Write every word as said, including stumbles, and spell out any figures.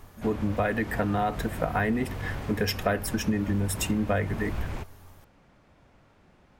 wurden beide Khanate vereinigt und der Streit zwischen den Dynastien beigelegt.